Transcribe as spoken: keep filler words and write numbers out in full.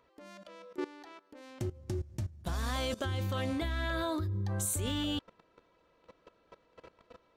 Bye bye for now. See